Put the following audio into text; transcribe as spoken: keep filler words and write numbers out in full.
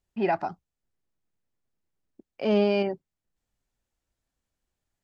Jirafa. Eh,